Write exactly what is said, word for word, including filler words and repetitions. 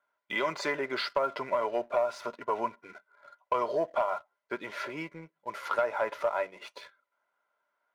Die unzählige Spaltung Europas wird überwunden. Europa wird in Frieden und Freiheit vereinigt.